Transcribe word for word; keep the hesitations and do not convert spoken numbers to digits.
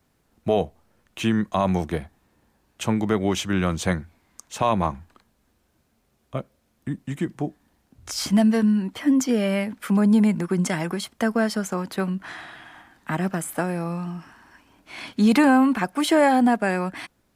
모 김아무개 천구백오십일 년생 사망. 아, 이, 이게 뭐? 지난번 편지에 부모님이 누군지 알고 싶다고 하셔서 좀 알아봤어요. 이름 바꾸셔야 하나 봐요.